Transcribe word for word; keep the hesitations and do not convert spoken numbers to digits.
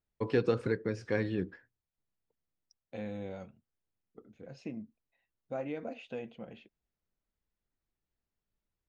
Qual que é a tua frequência cardíaca? É, assim, varia bastante, mas